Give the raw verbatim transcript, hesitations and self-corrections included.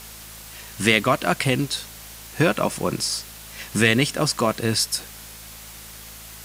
Wer Gott erkennt, hört auf uns. Wer nicht aus Gott ist,